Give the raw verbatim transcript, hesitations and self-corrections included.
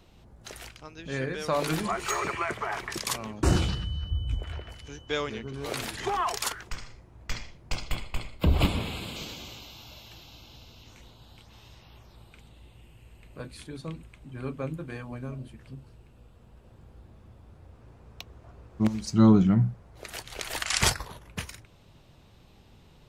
Sandviç ee, B sandviç. Tamam. Çocuk B oynuyor. Belki istiyorsan diyor, ben de B'ye oynar mı çıktım? Tamam, sıra alacağım.